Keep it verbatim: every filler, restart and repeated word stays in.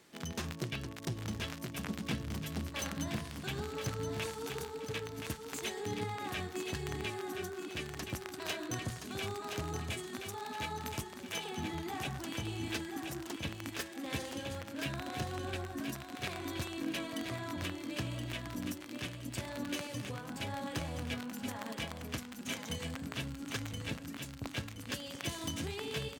Please don't treat